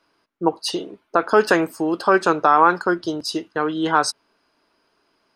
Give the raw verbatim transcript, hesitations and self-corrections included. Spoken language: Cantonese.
目前，特區政府推進大灣區建設有以下